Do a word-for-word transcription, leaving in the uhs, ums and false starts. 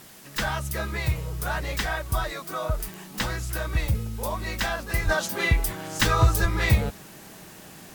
Красками проникай в мою кровь, мыслями помни каждый наш миг, слезами